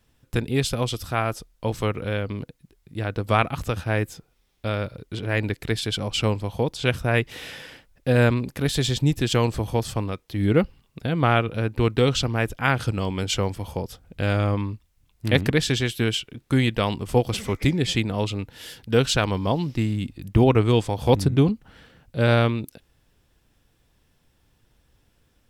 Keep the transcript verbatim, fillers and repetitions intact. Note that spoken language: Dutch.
Ten eerste als het gaat over um, ja, de waarachtigheid uh, zijnde Christus als zoon van God, zegt hij, um, Christus is niet de zoon van God van nature, hè, maar uh, door deugdzaamheid aangenomen een zoon van God. Um, Mm-hmm. Ja, Christus is dus, kun je dan volgens Fortinus zien als een deugdzame man die door de wil van God mm-hmm. te doen, um,